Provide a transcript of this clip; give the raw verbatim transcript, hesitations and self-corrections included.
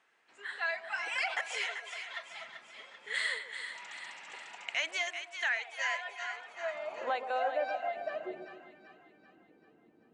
so funny. It just starts it. Let go of the